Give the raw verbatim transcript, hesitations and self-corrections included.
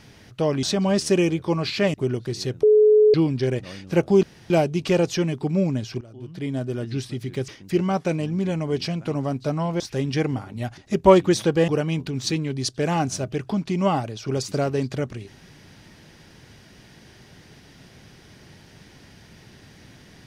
Possiamo essere riconoscenti di quello che si è potuto raggiungere, tra cui la dichiarazione comune sulla dottrina della giustificazione firmata nel millenovecentonovantanove in Germania, e poi questo è sicuramente un segno di speranza per continuare sulla strada intrapresa.